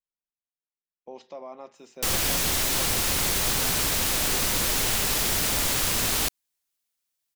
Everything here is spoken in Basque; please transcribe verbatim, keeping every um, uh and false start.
Posta banatze zerrendak ospatu zituen.